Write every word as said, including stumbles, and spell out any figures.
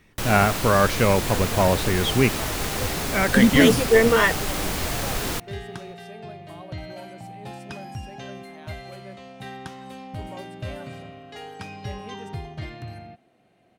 uh, for our show, Public Policy This Week. Uh, Thank you. Thank you very much.